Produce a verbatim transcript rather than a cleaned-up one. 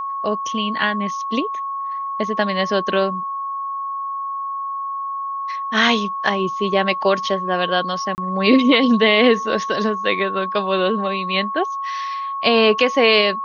o Clean and Split. Ese también es otro. Ay, ay, sí, ya me corchas, la verdad no sé muy bien de eso, solo sé que son como dos movimientos eh, que se